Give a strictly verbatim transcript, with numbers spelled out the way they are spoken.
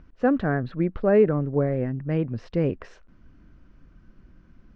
Sometimes we played on the way and made mistakes.